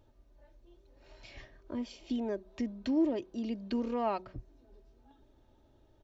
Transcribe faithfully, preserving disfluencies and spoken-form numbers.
афина ты дура или дурак